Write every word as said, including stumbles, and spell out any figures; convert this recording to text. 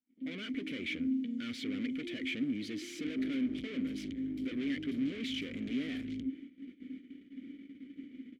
On application, our ceramic protection uses silicone polymers that react with moisture in the air.